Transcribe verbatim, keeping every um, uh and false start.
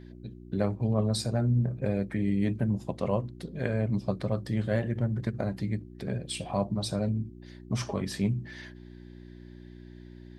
لو هو مثلا آه، بيدمن مخدرات، آه، المخدرات دي غالبا بتبقى نتيجة آه، صحاب مثلا مش كويسين.